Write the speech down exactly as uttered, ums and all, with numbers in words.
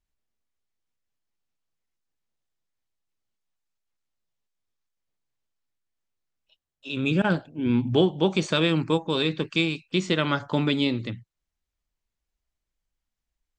Y mira, mm, vos, vos que sabés un poco de esto, ¿qué, qué será más conveniente?